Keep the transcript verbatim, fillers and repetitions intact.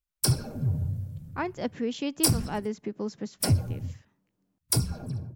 aren't appreciative of others people's perspective.